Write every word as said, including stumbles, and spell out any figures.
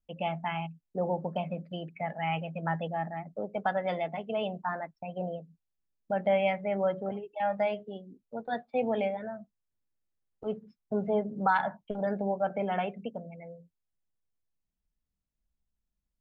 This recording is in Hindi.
ये कैसा है, लोगों को कैसे ट्रीट कर रहा है, कैसे बातें कर रहा है, तो इससे पता चल जाता है कि भाई इंसान अच्छा है कि नहीं है। बट ऐसे वर्चुअली क्या होता है कि वो तो अच्छा ही बोलेगा ना, कोई तुमसे बात तुरंत वो करते लड़ाई थोड़ी करने लगेगा।